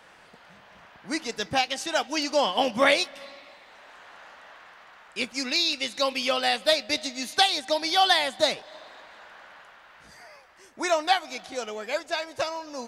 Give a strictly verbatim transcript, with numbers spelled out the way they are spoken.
We get to packing shit up. Where you going? On break? If you leave, it's gonna be your last day. Bitch, if you stay, it's gonna be your last day. We don't never get killed at work. Every time you turn on the news,